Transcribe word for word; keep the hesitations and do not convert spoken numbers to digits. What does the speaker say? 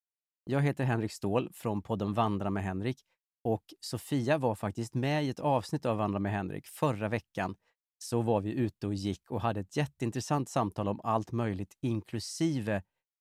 Jag heter Henrik Ståhl från podden Vandra med Henrik och Sofia var faktiskt med i ett avsnitt av Vandra med Henrik förra veckan. Så var vi ute och gick och hade ett jätteintressant samtal om allt möjligt inklusive